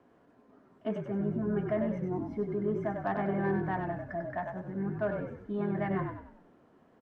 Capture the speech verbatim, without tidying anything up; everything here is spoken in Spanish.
Este mismo mecanismo se utiliza para levantar las carcasas de motores y engranajes.